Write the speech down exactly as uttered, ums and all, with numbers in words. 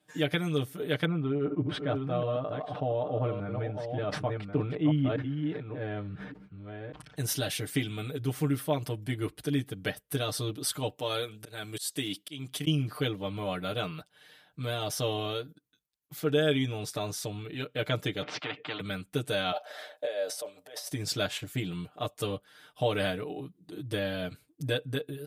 jag kan ändå, jag kan ändå uppskatta att ha, och ha den mänskliga faktorn i, i en, en slasherfilmen. Då får du fan ta och bygga upp det lite bättre. Alltså skapa den här mystiken kring själva mördaren. Men alltså... För det är ju någonstans som jag, jag kan tycka att skräckelementet är eh, som bäst i en slasherfilm. Att uh, ha det här och det, det, det,